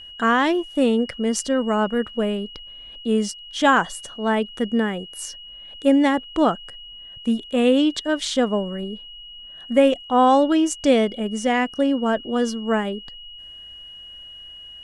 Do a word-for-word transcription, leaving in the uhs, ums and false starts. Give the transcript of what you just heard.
I think Mister Robert Waite is just like the knights in that book, The Age of Chivalry. They always did exactly what was right.